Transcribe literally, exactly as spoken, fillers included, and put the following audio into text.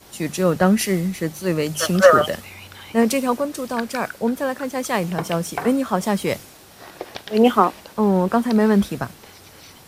许只有当事人是最为清楚的。那这条关注到这儿，我们再来看一下下一条消息。喂，你好，夏雪。喂，你好。嗯，刚才没问题吧？